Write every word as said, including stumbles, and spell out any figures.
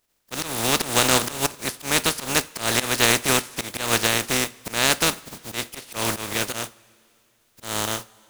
मतलब वो तो वन ऑफ द, इसमें तो सबने तालियां बजाई थी और सीटियां बजाई थी, मैं तो देख के शॉक्ड हो गया था। हाँ